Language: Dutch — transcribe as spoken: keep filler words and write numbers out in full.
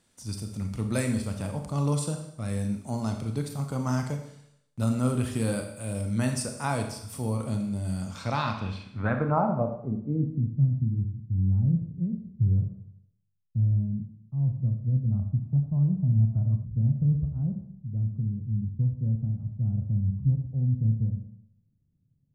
Dus dat er een probleem is wat jij op kan lossen, waar je een online product van kan maken. Dan nodig je uh, mensen uit voor een uh, gratis webinar, wat in eerste instantie dus live is. Ja. En als dat webinar succesvol is en je hebt daar ook verkopen uit, dan kun je in de software kan je als het ware gewoon een knop omzetten